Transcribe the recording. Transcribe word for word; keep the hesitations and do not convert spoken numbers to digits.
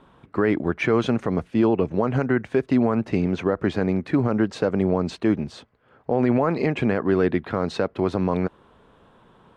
Great were chosen from a field of one hundred fifty-one teams representing two hundred seventy-one students. Only one internet-related concept was among them.